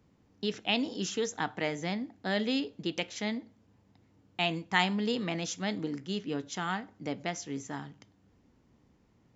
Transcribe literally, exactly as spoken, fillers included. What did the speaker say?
If any issues are present, early detection and timely management will give your child the best result.